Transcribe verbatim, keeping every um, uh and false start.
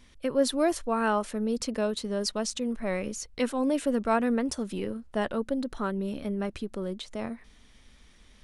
It was worthwhile for me to go to those western prairies, if only for the broader mental view that opened upon me in my pupillage there.